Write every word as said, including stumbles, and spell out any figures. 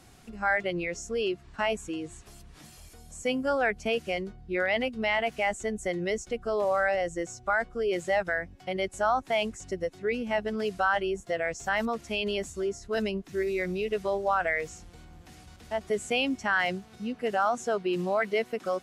Heart in your sleeve, Pisces. Single or taken, your enigmatic essence and mystical aura is as sparkly as ever, and it's all thanks to the three heavenly bodies that are simultaneously swimming through your mutable waters. At the same time, you could also be more difficult